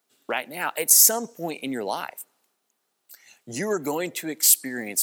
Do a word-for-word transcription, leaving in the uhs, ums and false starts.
right now, at some point in your life, you are going to experience